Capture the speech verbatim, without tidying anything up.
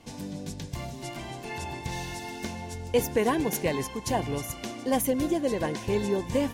Esperamos que al escucharlos, la semilla del Evangelio dé